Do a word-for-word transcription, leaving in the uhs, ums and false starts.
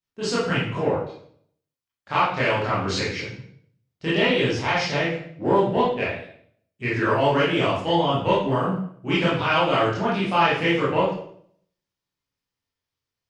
The Supreme Court. Cocktail conversation. Today is hashtag World Book Day. If you're already a full-on bookworm, we compiled our twenty-five favorite books